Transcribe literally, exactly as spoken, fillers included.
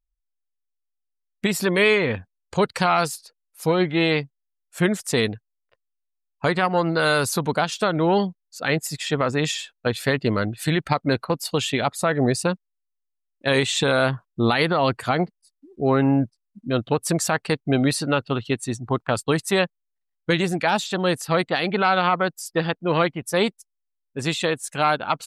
Bisschen Podcast Folge fünfzehn. Heute haben wir einen äh, super Gast da, nur das Einzige, was ist, vielleicht fehlt jemand. Philipp hat mir kurzfristig absagen müssen. Er ist äh, leider erkrankt und wir haben trotzdem gesagt, wir müssen natürlich jetzt diesen Podcast durchziehen, weil diesen Gast, den wir jetzt heute eingeladen haben, der hat nur heute Zeit. Das ist ja jetzt gerade ab